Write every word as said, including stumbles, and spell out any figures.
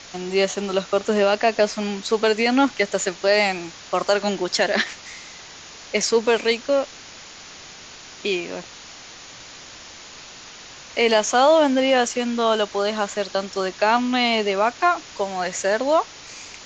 vendría siendo los cortes de vaca. Acá son súper tiernos que hasta se pueden cortar con cuchara. Es súper rico y bueno. El asado vendría siendo, lo podés hacer tanto de carne de vaca como de cerdo.